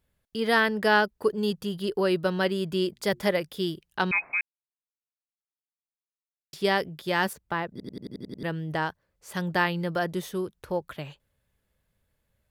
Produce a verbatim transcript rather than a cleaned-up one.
ꯏꯔꯥꯟꯒ ꯀꯨꯠꯅꯤꯇꯤꯒꯤ ꯑꯣꯏꯕ ꯃꯔꯤꯗꯤ ꯆꯠꯊꯔꯛꯈꯤ ꯑꯃꯁꯨꯡ ꯔꯁꯤꯌꯥ ꯒ꯭ꯌꯥꯁ ꯄꯥꯏꯞꯂꯥꯏꯟ ꯂꯝꯗ ꯁꯪꯗꯥꯏꯅꯕ ꯑꯗꯨꯁꯨ ꯊꯣꯛꯈ꯭ꯔꯦ꯫